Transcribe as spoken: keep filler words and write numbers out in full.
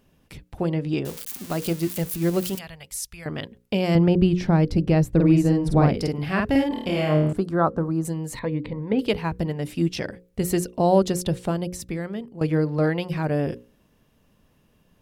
point of view. Like if if you're looking at an experiment and maybe try to guess the, the reasons why it didn't happen and figure out the reasons how you can make it happen in the future. This is all just a fun experiment where you're learning how to